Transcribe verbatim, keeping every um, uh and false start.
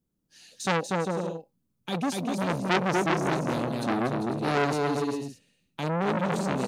So, so, so I guess I guess my biggest thing right now is, is I know you said